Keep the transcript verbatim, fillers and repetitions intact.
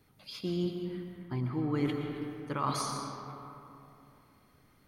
Hi mae'n hwyr dros.